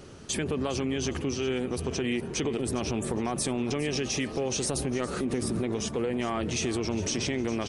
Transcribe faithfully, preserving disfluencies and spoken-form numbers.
Święto dla żołnierzy, którzy rozpoczęli przygodę z naszą formacją. Żołnierze ci po szesnastu dniach intensywnego szkolenia dzisiaj złożą przysięgę na